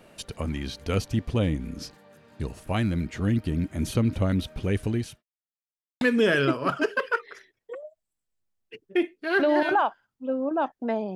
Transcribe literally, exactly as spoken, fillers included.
On these dusty plains, you'll find them drinking and sometimes playfully. ไม่เหนื่อยเหรอ รู้หรอกรู้หรอกแหม